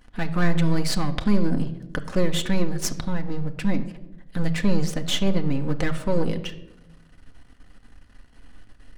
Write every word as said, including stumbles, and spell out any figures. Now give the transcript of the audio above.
I gradually saw plainly the clear stream that supplied me with drink, and the trees that shaded me with their foliage.